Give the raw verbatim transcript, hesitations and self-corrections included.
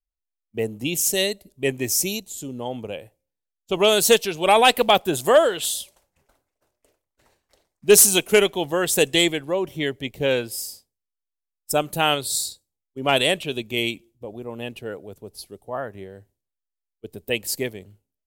Bendiced, bendecid su nombre. So brothers and sisters, what I like about this verse, this is a critical verse that David wrote here because sometimes we might enter the gate, but we don't enter it with what's required here, with the thanksgiving.